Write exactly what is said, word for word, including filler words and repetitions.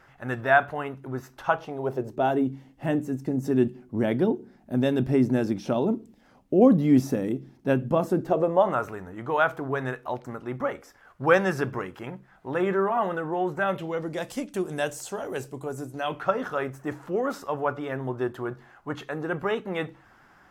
And at that point, it was touching it with its body, hence it's considered regel, and then it pays nezek shalom? Or do you say that basar tava manazlina? You go after when it ultimately breaks. When is it breaking? Later on, when it rolls down to wherever it got kicked to, and that's sreres, because it's now kaicha, it's the force of what the animal did to it, which ended up breaking it.